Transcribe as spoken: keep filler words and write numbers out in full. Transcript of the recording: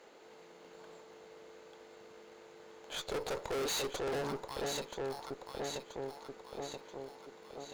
Что такое сиклон?